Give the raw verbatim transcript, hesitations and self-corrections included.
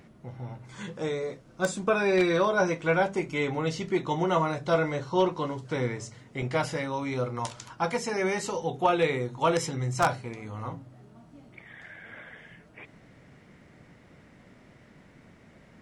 Uh-huh. eh, hace un par de horas declaraste que municipio y comunas van a estar mejor con ustedes en casa de gobierno. ¿A qué se debe eso o cuál es, cuál es el mensaje, digo, no?